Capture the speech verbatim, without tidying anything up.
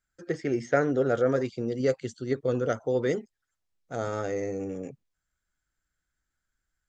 especializando en la rama de ingeniería que estudié cuando era joven, ah, en